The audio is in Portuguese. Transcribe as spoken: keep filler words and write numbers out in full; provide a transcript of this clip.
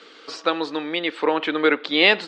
Estamos no mini front número quinhentos